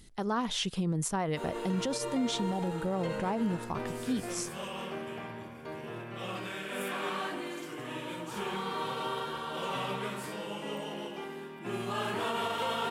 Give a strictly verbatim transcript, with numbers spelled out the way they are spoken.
At last she came inside of it, and just then she met a girl driving a flock of geese.